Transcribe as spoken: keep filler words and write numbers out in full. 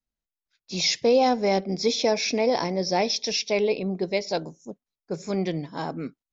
Die Späher werden sicher schnell eine seichte Stelle im Gewässer gefunden haben.